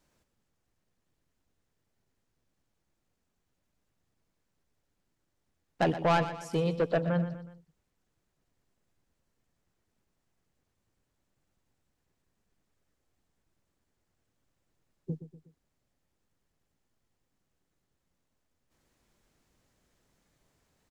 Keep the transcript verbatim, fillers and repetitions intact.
Tal cual, sí, totalmente.